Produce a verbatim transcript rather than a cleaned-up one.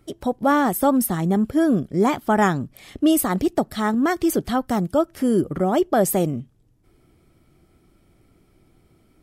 พบว่าส้มสายน้ำผึ้งและฝรั่งมีสารพิษตกค้างมากที่สุดเท่ากันก็คือ ร้อยเปอร์เซ็นต์